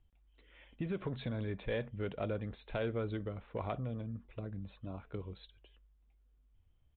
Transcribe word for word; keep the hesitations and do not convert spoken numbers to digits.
Diese Funktionalität wird allerdings teilweise über vorhandenen Plugins nachgerüstet.